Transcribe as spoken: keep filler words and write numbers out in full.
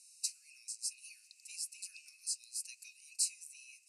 turn nozzles in here. These these are nozzles that go into the